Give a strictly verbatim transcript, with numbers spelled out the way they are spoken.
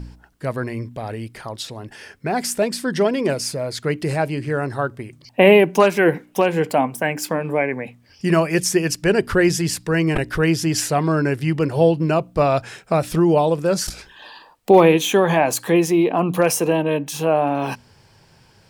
governing body council. And Max, thanks for joining us. Uh, it's great to have you here on Heartbeat. Hey, pleasure. Pleasure, Tom. Thanks for inviting me. You know, it's it's been a crazy spring and a crazy summer. And have you been holding up uh, uh, through all of this? Boy, it sure has. Crazy, unprecedented, uh,